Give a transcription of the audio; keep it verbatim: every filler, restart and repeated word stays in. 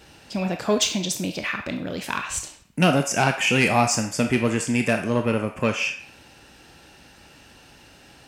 you know, with a coach can just make it happen really fast. No, that's actually awesome. Some people just need that little bit of a push.